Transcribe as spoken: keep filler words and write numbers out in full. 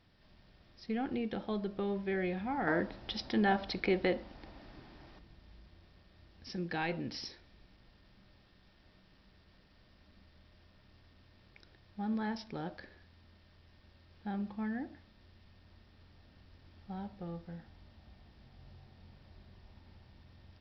So you don't need to hold the bow very hard, just enough to give it some guidance. One last look. Thumb corner, flop over.